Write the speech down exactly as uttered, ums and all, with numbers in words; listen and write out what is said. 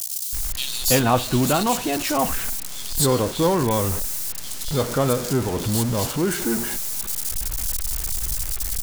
El, hast du da noch einen Schorsch? Ja, das soll wohl. Wir können über den Mund nach Frühstück.